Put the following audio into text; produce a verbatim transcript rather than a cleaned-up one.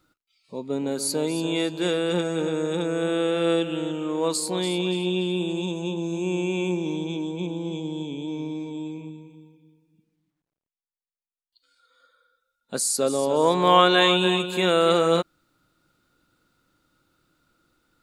وابن سيد الوصي السلام عليك